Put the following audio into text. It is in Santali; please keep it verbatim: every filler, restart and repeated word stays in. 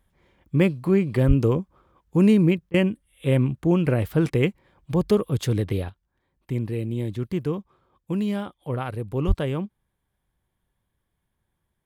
ᱢᱮᱠᱜᱩᱭᱜᱟᱱ ᱫᱚ ᱩᱱᱤ ᱢᱤᱫᱴᱮᱱ ᱮᱢ ᱯᱩᱱ ᱨᱟᱭᱯᱷᱮᱞ ᱛᱮᱭ ᱵᱚᱛᱚᱨ ᱚᱪᱚ ᱞᱮᱫᱮᱭᱟ, ᱛᱤᱱᱨᱮ ᱱᱤᱭᱟᱹ ᱡᱩᱴᱤ ᱫᱚ ᱩᱱᱤᱭᱟᱜ ᱚᱲᱟᱜ ᱨᱮ ᱵᱚᱞᱚ ᱛᱟᱭᱚᱢ